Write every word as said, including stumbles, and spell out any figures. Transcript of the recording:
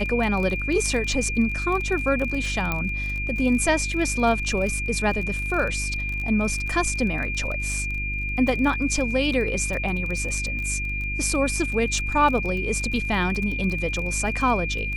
Psychoanalytic research has incontrovertibly shown that the incestuous love choice is rather the first and most customary choice, and that not until later is there any resistance, the source of which probably is to be found in the individual's psychology.